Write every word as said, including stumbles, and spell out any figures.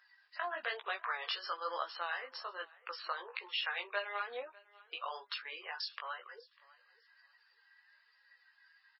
Shall I bend my branches a little aside so that the sun can shine better on you? The old tree asked politely.